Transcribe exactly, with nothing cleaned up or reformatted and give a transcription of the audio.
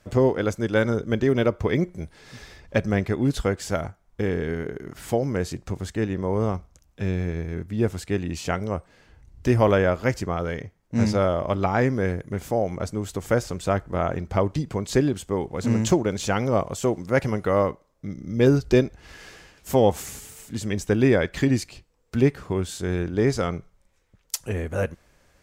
på, eller sådan et eller andet. Men det er jo netop pointen, at man kan udtrykke sig øh, formmæssigt på forskellige måder, øh, via forskellige genrer. Det holder jeg rigtig meget af. Mm. Altså at lege med, med form. Altså nu Stå fast, som sagt, var en parodi på en selvhjælpsbog, hvor mm. man tog den genre og så, hvad kan man gøre med den, for at f- ligesom installere et kritisk blik hos øh, læseren. Øh, hvad er det?